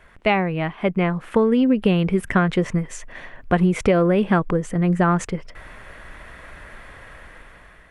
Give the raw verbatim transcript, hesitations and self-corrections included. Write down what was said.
Varia had now fully regained his consciousness, but he still lay helpless and exhausted.